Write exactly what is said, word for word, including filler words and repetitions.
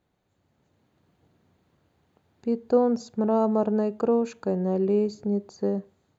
питон с мраморной крошкой на лестнице